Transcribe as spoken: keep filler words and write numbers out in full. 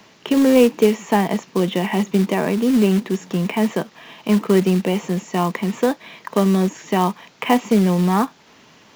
Cumulative sun exposure has been directly linked to skin cancer, including basal cell cancer, squamous cell carcinoma,